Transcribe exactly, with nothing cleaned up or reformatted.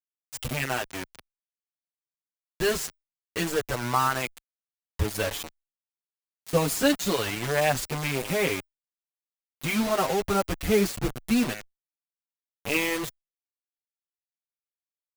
cannot do. This is a demonic possession. So essentially, you're asking me, hey, do you want to open up a case with a demon and